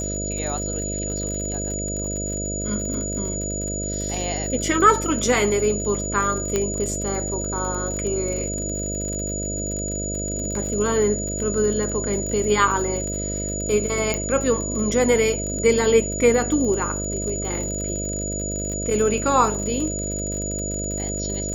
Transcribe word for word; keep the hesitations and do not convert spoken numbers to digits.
si chiamava solo di filosofia, capito? Mm-mm-mm. E... e c'è un altro genere importante in quest'epoca, che in particolare nel, proprio dell'epoca imperiale, ed è proprio un genere della letteratura di quei tempi. Te lo ricordi? Beh, ce ne